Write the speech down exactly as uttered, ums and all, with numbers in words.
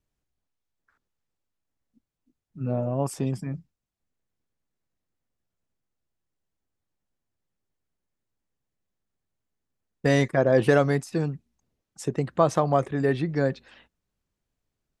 Não, sim, sim. Tem, cara. Geralmente você, você tem que passar uma trilha gigante.